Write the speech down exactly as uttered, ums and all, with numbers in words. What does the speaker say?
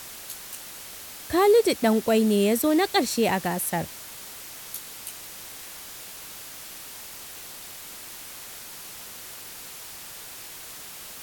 Khalid Dankwai ne ya zo na ƙarshe a gasar.